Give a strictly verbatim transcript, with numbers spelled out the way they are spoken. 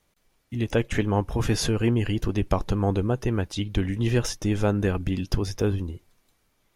Il est actuellement professeur émérite au département de mathématiques de l'université Vanderbilt aux États-Unis.